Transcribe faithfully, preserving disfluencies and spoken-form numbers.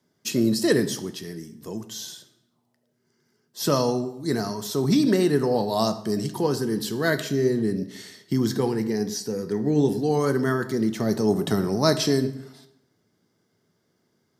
machines, they didn't switch any votes. So, you know, so he made it all up, and he caused an insurrection, and he was going against uh, the rule of law in America, and he tried to overturn an election.